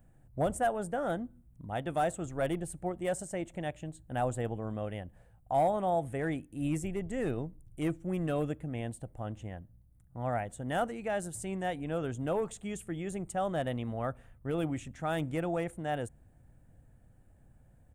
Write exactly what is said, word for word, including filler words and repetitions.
Once that was done, my device was ready to support the S S H connections, and I was able to remote in. All in all, very easy to do if we know the commands to punch in. All right, so now that you guys have seen that, you know there's no excuse for using Telnet anymore. Really, we should try and get away from that as